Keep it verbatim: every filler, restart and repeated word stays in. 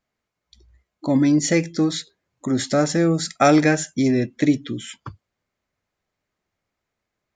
Come insectos, crustáceos, algas y detritus.